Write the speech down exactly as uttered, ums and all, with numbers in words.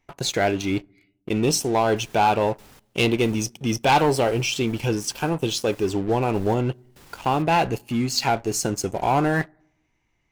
the strategy in this large battle. And again, these these battles are interesting because it's kind of just like this one-on-one combat. The Fused have this sense of honor,